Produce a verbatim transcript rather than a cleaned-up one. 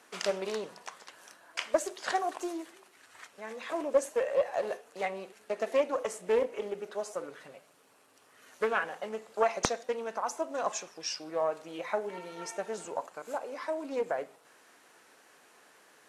مكملين، بس بتتخانقوا كتير. يعني حاولوا بس يعني تتفادوا اسباب اللي بتوصل للخناق. بمعنى ان واحد شاف تاني متعصب ما يقفش في وشه ويقعد يحاول يستفزه اكتر، لا يحاول يبعد.